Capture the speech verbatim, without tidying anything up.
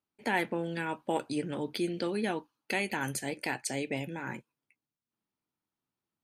喺大埔滘博賢路見到有雞蛋仔格仔餅賣